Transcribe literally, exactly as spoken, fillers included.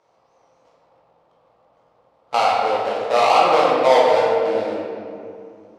Ah, okay. So I'm going to call this the